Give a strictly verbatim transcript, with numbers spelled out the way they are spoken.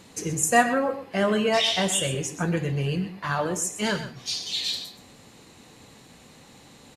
in several Elia essays under the name Alice M.